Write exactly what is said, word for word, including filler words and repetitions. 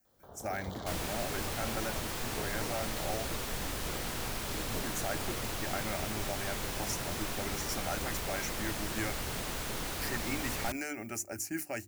sein kann. Ne? Also ich kann relativ gut vorhersagen auch, wie viel Zeit wird die eine oder andere Variante kosten. Also ich glaube, das ist ein Alltagsbeispiel, wo wir schon ähnlich handeln und das als hilfreich